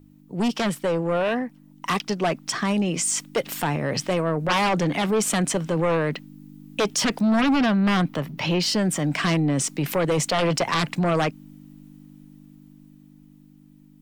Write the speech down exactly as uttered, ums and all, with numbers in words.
weak as they were, acted like tiny spitfires. They were wild in every sense of the word. It took more than a month of patience and kindness before they started to act more like